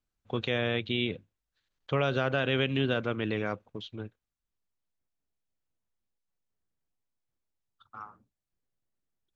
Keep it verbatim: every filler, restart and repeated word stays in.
को क्या है कि थोड़ा ज़्यादा रेवेन्यू ज़्यादा मिलेगा आपको उसमें। हाँ।